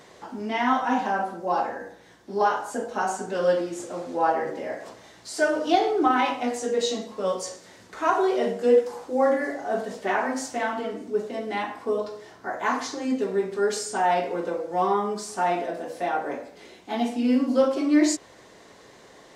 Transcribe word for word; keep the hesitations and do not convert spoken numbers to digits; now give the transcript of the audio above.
Now I have water. Lots of possibilities of water there. So in my exhibition quilts, probably a good quarter of the fabrics found in, within that quilt are actually the reverse side or the wrong side of the fabric. And if you look in your